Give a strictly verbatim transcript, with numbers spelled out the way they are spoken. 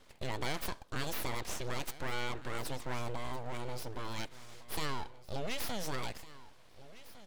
you know, that's I set up. She likes bread, bread's with Randa, Randa's a boy. So Larissa's like,